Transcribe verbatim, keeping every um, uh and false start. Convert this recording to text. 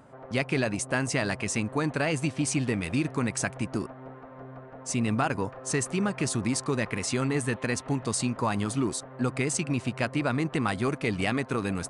ya que la distancia a la que se encuentra es difícil de medir con exactitud. Sin embargo, se estima que su disco de acreción es de tres punto cinco años luz, lo que es significativamente mayor que el diámetro de nuestro